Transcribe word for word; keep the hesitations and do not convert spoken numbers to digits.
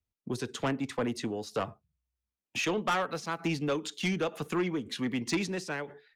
was the twenty twenty-two All-Star. Sean Barrett has had these notes queued up for three weeks. We've been teasing this out